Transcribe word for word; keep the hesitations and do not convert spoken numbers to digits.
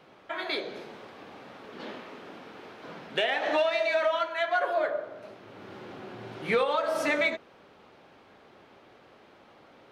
family. Then go in your own neighborhood, your civic